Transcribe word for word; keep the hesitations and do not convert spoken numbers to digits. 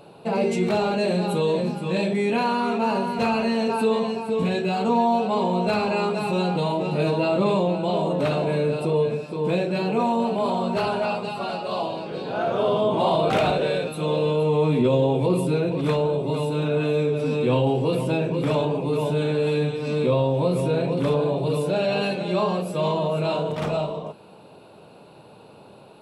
اکبر تو نمیرم از در تو، پدر و مادرم فدا، پدر و مادر تو، پدر و مادرم فدا، پدر و مادر تو. یا حسین یا حسین یا حسین یا حسین یا حسین یا حسین یا سارا.